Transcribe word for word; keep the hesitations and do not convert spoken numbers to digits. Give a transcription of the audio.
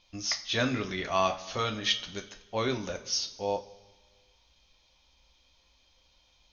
generally are furnished with oilets or